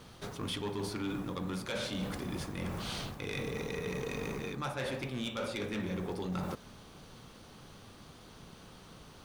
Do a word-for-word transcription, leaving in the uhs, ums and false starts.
その仕事をするのが難しくてですね、えーまあ、最終的に私が全部やることになった。